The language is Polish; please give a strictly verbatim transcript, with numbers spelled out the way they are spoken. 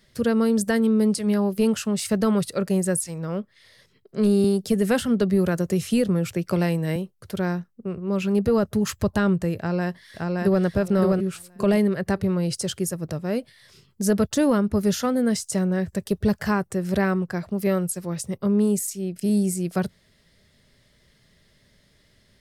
które moim zdaniem będzie miało większą świadomość organizacyjną. I kiedy weszłam do biura, do tej firmy już tej kolejnej, która może nie była tuż po tamtej, ale, ale była na pewno była już w kolejnym etapie mojej ścieżki zawodowej, zobaczyłam powieszone na ścianach takie plakaty w ramkach mówiące właśnie o misji, wizji, wartości.